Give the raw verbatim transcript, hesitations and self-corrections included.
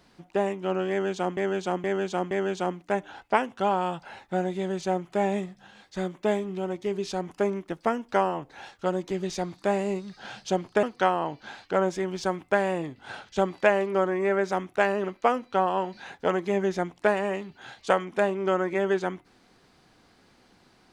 Something, gonna give me some, give me some, give me some, give me something. Funk on, gonna give you something. Something, gonna give you something to funk on. Gonna give you something, something funk on. Gonna give you something, something, gonna give you something to funk on. Gonna give you something, something, gonna give you some.